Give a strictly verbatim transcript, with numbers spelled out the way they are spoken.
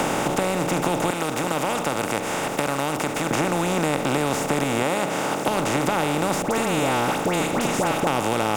autentico quello di una volta, perché erano anche più genuine le osterie. Oggi vai in osteria e questa tavola